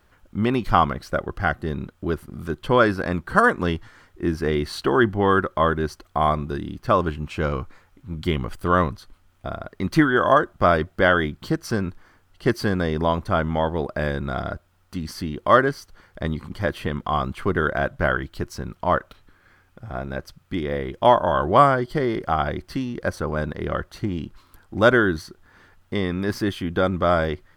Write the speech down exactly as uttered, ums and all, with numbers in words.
mini comics that were packed in with the toys, and currently is a storyboard artist on the television show Game of Thrones. Uh, interior art by Barry Kitson. Kitson, a longtime Marvel and uh, D C artist, and you can catch him on Twitter at Barry Kitson Art. Uh, and that's B A R R Y K I T S O N A R T. Letters in this issue done by